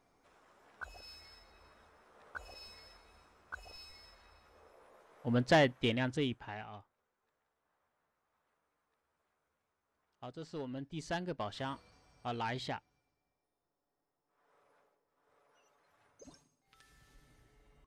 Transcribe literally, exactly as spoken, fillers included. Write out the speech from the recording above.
我们再点亮这一排啊。好，这是我们第三个宝箱啊，拿一下。